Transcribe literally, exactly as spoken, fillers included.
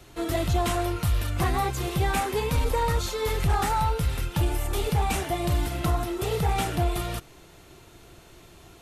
在中，它只有你的时空。Kiss me baby， want me baby。